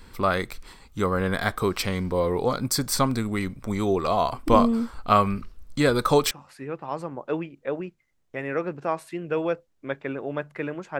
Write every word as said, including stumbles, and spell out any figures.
like you're in an echo chamber, or to some degree we all are. But مم. um yeah, the culture شخصيات عظمة قوي قوي. يعني الراجل بتاع الصين دوت ما كلم وما تكلموش عليه